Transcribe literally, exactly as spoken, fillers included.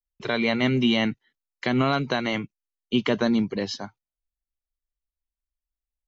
mentre li anem dient que no l'entenem i que tenim pressa.